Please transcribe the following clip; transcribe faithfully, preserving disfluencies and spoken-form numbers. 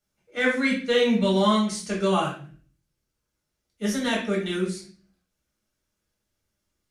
Everything belongs to God. Isn't that good news?